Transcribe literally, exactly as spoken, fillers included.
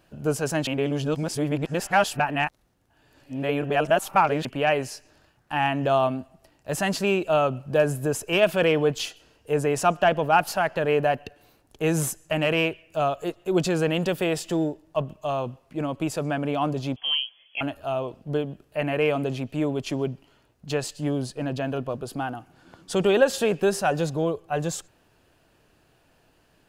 Dus essentially eles mas we discussed that now. They built that's part of A P Is, and um, essentially uh, there's this A F array, which is a subtype of abstract array that is an array uh, it, which is an interface to a, a you know piece of memory on the G P U, uh, an array on the G P U, which you would just use in a general purpose manner. So to illustrate this, I'll just go. I'll just